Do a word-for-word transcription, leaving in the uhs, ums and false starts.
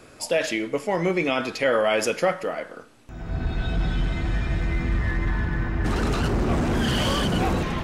statue before moving on to terrorize a truck driver.